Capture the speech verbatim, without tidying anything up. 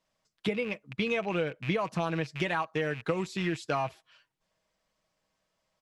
getting, being able to be autonomous, get out there, go see your stuff.